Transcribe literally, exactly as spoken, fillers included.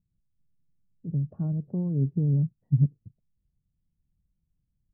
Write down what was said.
네. 다음에 또 얘기해요.